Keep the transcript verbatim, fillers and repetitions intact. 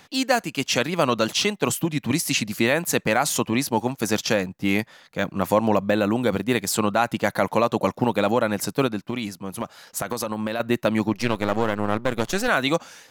I dati che ci arrivano dal Centro Studi Turistici di Firenze per Assoturismo Confesercenti, che è una formula bella lunga per dire che sono dati che ha calcolato qualcuno che lavora nel settore del turismo, insomma, sta cosa non me l'ha detta mio cugino che lavora in un albergo a Cesenatico,